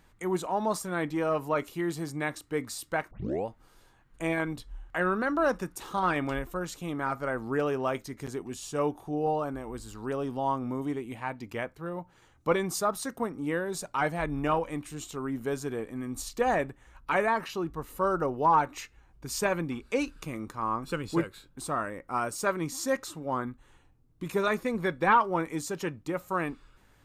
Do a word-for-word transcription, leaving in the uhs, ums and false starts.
it was almost an idea of like, here's his next big spectacle. And I remember at the time when it first came out that I really liked it because it was so cool and it was this really long movie that you had to get through. But in subsequent years, I've had no interest to revisit it. And instead, I'd actually prefer to watch the seventy-eight King Kong. seventy-six. Which, sorry, uh, seventy-six one, because I think that that one is such a different...